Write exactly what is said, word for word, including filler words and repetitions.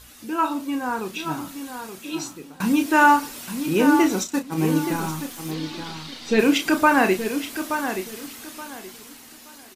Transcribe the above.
byla hodně náročná. Místy hnitá, jinde zase kamenitá. Ceruška Panary, ceruška Panary, ceruška Panary.